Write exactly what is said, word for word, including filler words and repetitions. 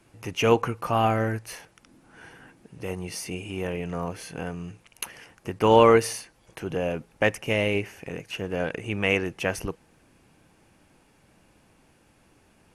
the Joker card. Then you see here, you know, um, the doors to the Batcave. Actually, the, he made it just look